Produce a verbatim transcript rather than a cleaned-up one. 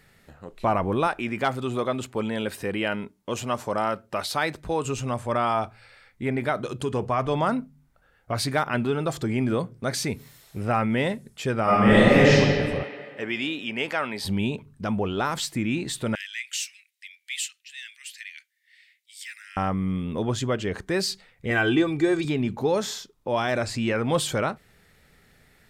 Okay. Πάρα πολλά. Ειδικά φέτος εδώ κάνω πολύ ελευθερία όσον αφορά τα side pods, όσον αφορά γενικά το, το, το πάτωμα. Βασικά, αν το είναι το αυτοκίνητο, εντάξει, δαμέ και δαμέ. Επειδή οι νέοι κανονισμοί ήταν πολλά αυστηροί στο να ελέγξουν την πίσω και την εμπροσθερικά. Για να, um, όπως είπα και χτες, ένα λίγο πιο ευγενικός ο αέρας, η ατμόσφαιρα.